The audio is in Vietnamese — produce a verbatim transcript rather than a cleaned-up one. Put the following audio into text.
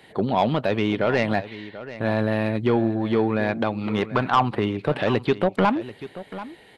Cũng ổn mà, tại vì rõ ràng là là, là dù dù là đồng nghiệp bên ông thì có thể là chưa tốt lắm,